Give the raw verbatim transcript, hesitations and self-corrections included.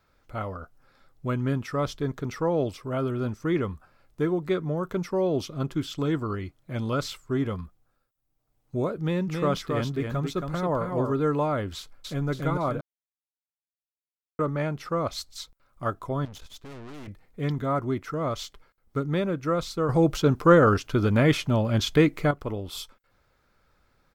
Power. When men trust in controls rather than freedom, they will get more controls unto slavery and less freedom. What men, men trust, trust in becomes, becomes the power, power over their lives, and the and God the, a man trusts. Our coins still read, "In God we trust," but men address their hopes and prayers to the national and state capitals.